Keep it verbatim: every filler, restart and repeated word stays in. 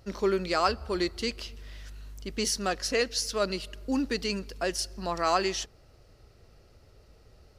Kolonialpolitik, die Bismarck selbst zwar nicht unbedingt als moralisch